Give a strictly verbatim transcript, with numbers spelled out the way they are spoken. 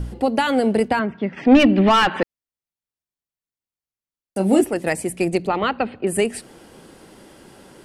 По данным британских СМИ, двадцать выслать российских дипломатов из-за их